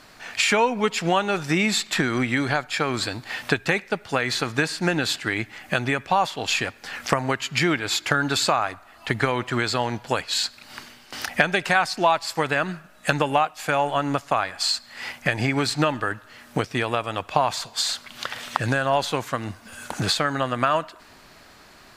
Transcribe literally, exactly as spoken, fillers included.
Show which one of these two you have chosen to take the place of this ministry and the apostleship from which Judas turned aside to go to his own place." And they cast lots for them, and the lot fell on Matthias, and he was numbered with the eleven apostles. And then also from the Sermon on the Mount,